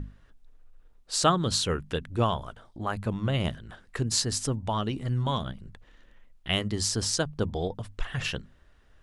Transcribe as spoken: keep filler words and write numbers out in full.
Some assert that God, like a man, consists of body and mind, and is susceptible of passion.